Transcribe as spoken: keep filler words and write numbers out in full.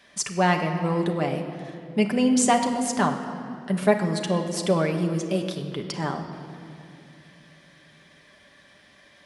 The wagon rolled away. McLean sat on the stump, and Freckles told the story he was aching to tell.